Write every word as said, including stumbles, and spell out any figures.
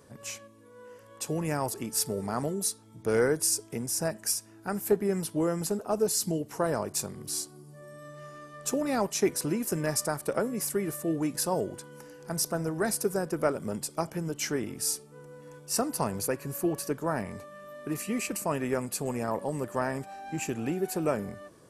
Tawny owls eat small mammals, birds, insects, amphibians, worms and other small prey items. Tawny owl chicks leave the nest after only three to four weeks old and spend the rest of their development up in the trees. Sometimes they can fall to the ground, but if you should find a young tawny owl on the ground, you should leave it alone.